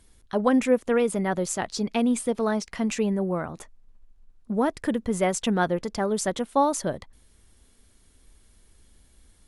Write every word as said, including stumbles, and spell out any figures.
I wonder if there is another such in any civilized country in the world. What could have possessed her mother to tell her such a falsehood?